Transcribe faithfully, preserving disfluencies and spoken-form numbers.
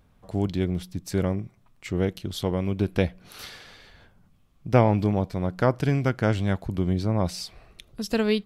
диагностициран човек и особено дете. Давам думата на Катрин да каже няколко думи за нас. Здравейте